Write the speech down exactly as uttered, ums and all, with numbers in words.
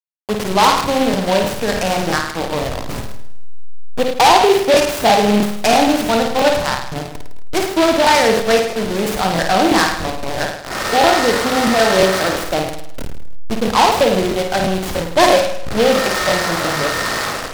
which lock in your moisture and natural oils. With all these great settings and this wonderful attachment, this blow dryer is great for use on your own natural hair or with human hair wigs or extensions. You can also use it on synthetic wig extensions and wigs.